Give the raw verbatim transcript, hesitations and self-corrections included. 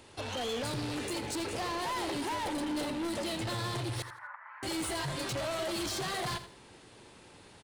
बलम पिचकारी तूने मुझे मारी, कोई इशारा